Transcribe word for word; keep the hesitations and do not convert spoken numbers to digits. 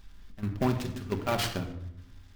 and pointed to Lukashka.